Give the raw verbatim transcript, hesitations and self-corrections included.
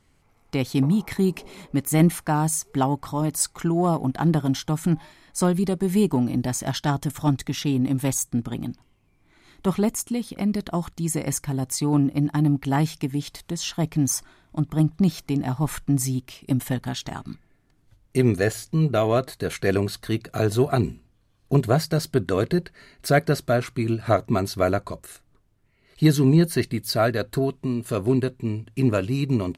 Der Chemiekrieg mit Senfgas, Blaukreuz, Chlor und anderen Stoffen soll wieder Bewegung in das erstarrte Frontgeschehen im Westen bringen. Doch letztlich endet auch diese Eskalation in einem Gleichgewicht des Schreckens und bringt nicht den erhofften Sieg im Völkersterben. Im Westen dauert der Stellungskrieg also an. Und was das bedeutet, zeigt das Beispiel Hartmannsweiler Kopf. Hier summiert sich die Zahl der Toten, Verwundeten, Invaliden und